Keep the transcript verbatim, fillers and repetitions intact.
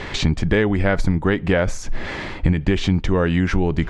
Today we have some great guests in addition to our usual